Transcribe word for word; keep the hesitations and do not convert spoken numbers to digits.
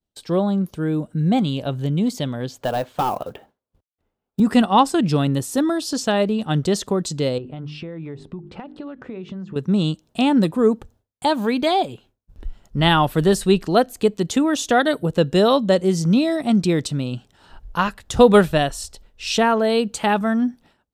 strolling through many of the new simmers that I've followed. You can also join the Simmers Society on Discord today and share your spooktacular creations with me and the group every day. Now, for this week, let's get the tour started with a build that is near and dear to me. Oktoberfest Chalet Tavern